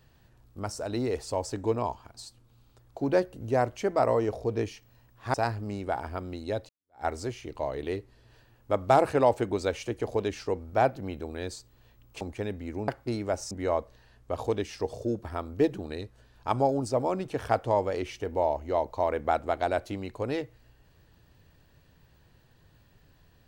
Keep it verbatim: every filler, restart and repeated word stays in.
مسئله احساس گناه هست. کودک گرچه برای خودش سهمی و اهمیتی و ارزشی قائله و برخلاف گذشته که خودش رو بد میدونست که ممکنه بیرون حقی و بیاد و خودش رو خوب هم بدونه، اما اون زمانی که خطا و اشتباه یا کار بد و غلطی میکنه